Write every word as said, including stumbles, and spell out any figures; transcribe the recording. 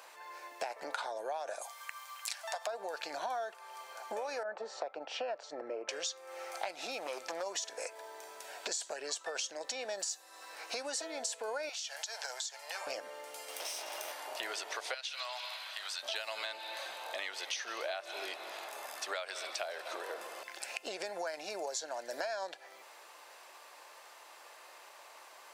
back in Colorado. But by working hard, Roy earned his second chance in the majors, and he made the most of it. Despite his personal demons, he was an inspiration to those who knew him. He was a professional, he was a gentleman, and he was a true athlete throughout his entire career. Even when he wasn't on the mound,